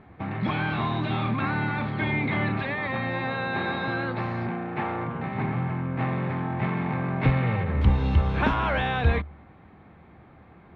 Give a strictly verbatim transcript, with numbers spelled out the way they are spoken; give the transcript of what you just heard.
World of my fingertips. I read a